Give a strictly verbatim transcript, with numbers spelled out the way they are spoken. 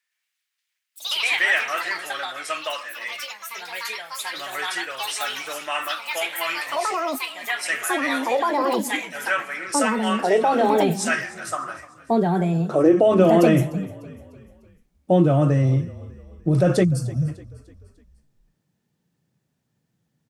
自己人喺天父，我哋滿心多謝你，讓佢知道神造萬物，幫安其成為人，幫助我哋，又將永生安置喺世人嘅心裏，幫助我哋，求你幫助我哋，幫助我哋活得精醒。